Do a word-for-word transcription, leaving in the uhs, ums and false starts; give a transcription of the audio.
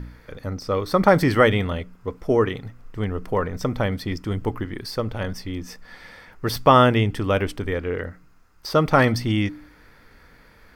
And so sometimes he's writing like reporting, doing reporting. Sometimes he's doing book reviews. Sometimes he's responding to letters to the editor. Sometimes he